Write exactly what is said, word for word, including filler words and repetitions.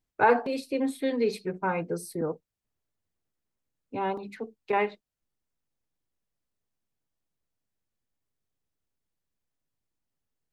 Belki de içtiğimiz suyun da hiçbir faydası yok. Yani çok ger